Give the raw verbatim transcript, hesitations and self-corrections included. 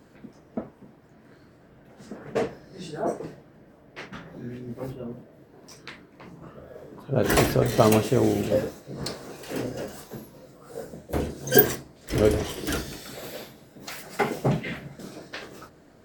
להדפיס עוד פעם מה שהוא לא יודע